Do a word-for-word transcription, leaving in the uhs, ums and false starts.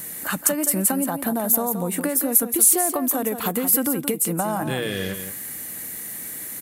갑자기 증상이 나타나서 뭐 휴게소에서 피씨알 검사를 받을 수도 있겠지만 네.